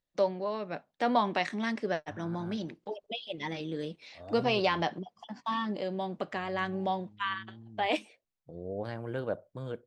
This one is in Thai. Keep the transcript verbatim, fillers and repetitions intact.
ตรงว่าแบบ ถ้ามองไปข้างล่าง คือ แบบเรามองไม่เห็น ก้น ไม่เห็นอะไรเลย อ๋อ ก็พยายามแบบมองข้าง ๆ เออ มองปะกาอ๋อ รัง มองปลาไป โอ้โฮ แสดงว่าเลือกแบบมืด